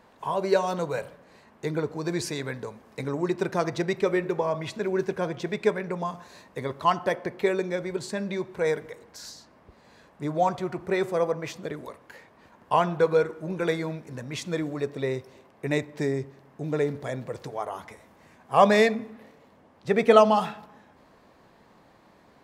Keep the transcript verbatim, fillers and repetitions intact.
ஆவியானவர் எங்களுக்கு உதவி செய்ய வேண்டும். எங்கள் ஊழியத்திற்காக ஜெபிக்க வேண்டுமா, மிஷனரி ஊழியத்திற்காக ஜெபிக்க வேண்டுமா, எங்கள் கான்டாக்டை கேளுங்க. we will send you prayer guides. we want you to pray for our missionary work. ஆண்டவர் உங்களையும் இந்த மிஷனரி ஊழியத்திலே இணைத்து உங்களையும் பயன்படுத்துவாராக. ஆமென். ஜெபிக்கலாமா?